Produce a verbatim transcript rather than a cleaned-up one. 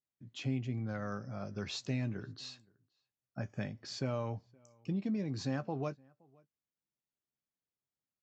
changing their uh, their standards, I think. So can you give me an example? What